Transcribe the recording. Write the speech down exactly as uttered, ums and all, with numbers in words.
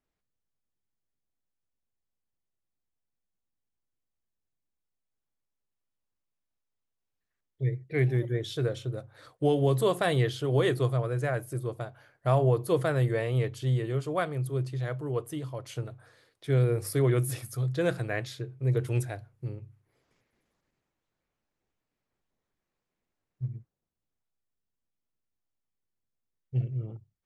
对对对对，是的，是的，我我做饭也是，我也做饭，我在家里自己做饭。然后我做饭的原因也之一，也就是外面做的其实还不如我自己好吃呢。就所以我就自己做，真的很难吃那个中餐。嗯嗯嗯嗯。